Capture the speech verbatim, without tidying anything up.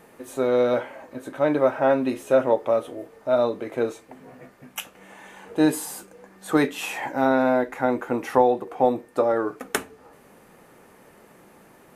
It's a it's a kind of a handy setup as well, because this switch uh, can control the pump dire